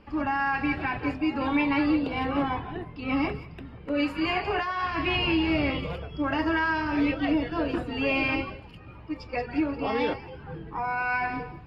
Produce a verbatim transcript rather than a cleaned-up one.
थोड़ा अभी प्रैक्टिस भी दो में नहीं किए हैं, तो इसलिए थोड़ा अभी ये थोड़ा थोड़ा ये किए हैं, तो इसलिए कुछ गलती हो गई है। और